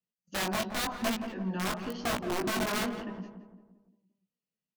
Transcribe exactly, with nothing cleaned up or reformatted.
Sanfach liegt im nördlichen Oberland